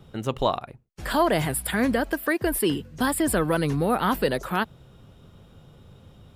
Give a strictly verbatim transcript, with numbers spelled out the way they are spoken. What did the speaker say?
and apply. Coda has turned up the frequency. Buses are running more often across